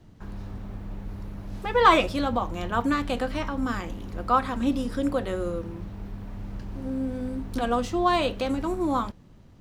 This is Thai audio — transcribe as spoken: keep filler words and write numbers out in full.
ไม่เป็นไรอย่างที่เราบอกไงรอบหน้าแกก็แค่เอาใหม่แล้วก็ทำให้ดีขึ้นกว่าเดิมเดี๋ยวเราช่วยแกไม่ต้องห่วง